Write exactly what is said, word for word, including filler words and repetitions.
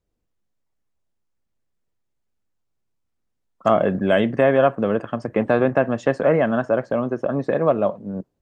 اه اللعيب بتاعي بيلعب في الدوريات الخمسة الكبرى. انت انت هتمشيها سؤال يعني، انا اسالك سؤال وانت تسالني سؤال ولا؟